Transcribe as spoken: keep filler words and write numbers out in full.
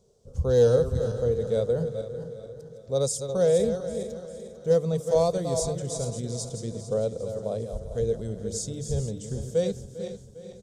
Prayer, if we can pray together. Let us pray. Dear Heavenly Father, you sent your Son Jesus to be the bread of life. Pray that we would receive him in true faith